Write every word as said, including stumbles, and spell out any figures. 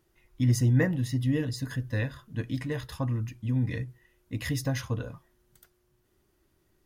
Il essaye même de séduire les secrétaires de Hitler Traudl Junge et Christa Schröder.